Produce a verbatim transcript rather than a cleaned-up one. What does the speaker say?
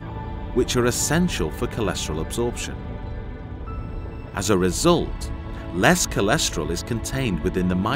which are essential for cholesterol absorption. As a result, less cholesterol is contained within the